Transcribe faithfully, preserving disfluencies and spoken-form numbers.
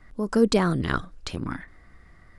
We'll go down now, Tamar.